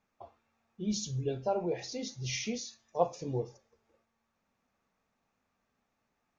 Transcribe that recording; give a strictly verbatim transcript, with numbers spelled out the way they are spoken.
I yesseblen tarwiḥt-is d cci-s ɣef tmurt.